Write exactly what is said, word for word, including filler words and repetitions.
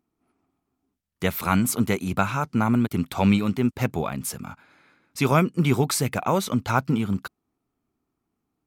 Der Franz und der Eberhard nahmen mit dem Tommy und dem Peppo ein Zimmer. Sie räumten die Rucksäcke aus und taten ihren